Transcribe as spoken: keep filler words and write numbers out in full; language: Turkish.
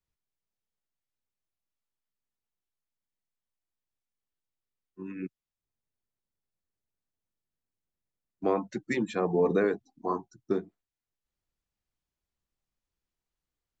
Hmm, mantıklıymış ha bu arada, evet mantıklı.